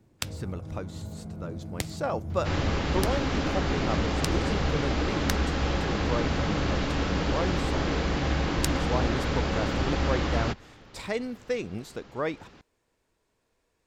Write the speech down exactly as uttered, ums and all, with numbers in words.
similar posts to those myself, but blindly copying others isn't going to lead to a great homepage on your own site. That's why in this podcast I'm going to break down ten things that great